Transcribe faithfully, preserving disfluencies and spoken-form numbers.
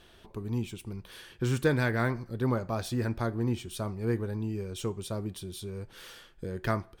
på Vinicius, men jeg synes den her gang, og det må jeg bare sige, han pakker Vinicius sammen. Jeg ved ikke, hvordan I uh, så på Savic's uh, uh, kamp.